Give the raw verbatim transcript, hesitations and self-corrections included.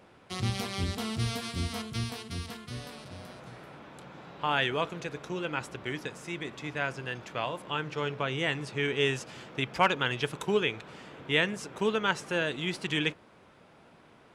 Hi, welcome to the Cooler Master booth at C eBIT two thousand twelve. I'm joined by Jens, who is the product manager for cooling. Jens, Cooler Master used to do liquid